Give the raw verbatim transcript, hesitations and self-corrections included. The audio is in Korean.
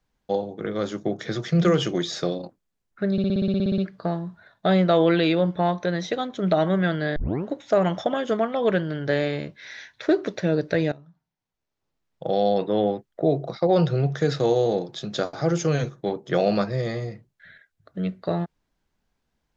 어, 그래가지고 계속 힘들어지고 있어. 그니까. 아니, 나 원래 이번 방학 때는 시간 좀 남으면은 한국사랑 커말 좀 하려고 그랬는데, 토익부터 해야겠다, 야. 어, 너 꼭 학원 등록해서 진짜 하루 종일 그거 영어만 해. 그니까.